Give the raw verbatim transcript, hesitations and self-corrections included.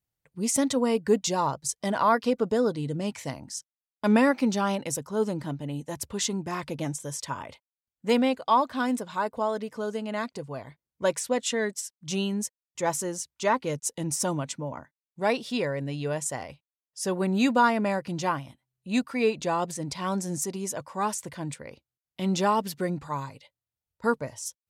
We sent away good jobs and our capability to make things. American Giant is a clothing company that's pushing back against this tide. They make all kinds of high-quality clothing and activewear, like sweatshirts, jeans, dresses, jackets, and so much more, right here in the U S A. So when you buy American Giant, you create jobs in towns and cities across the country. And jobs bring pride, purpose,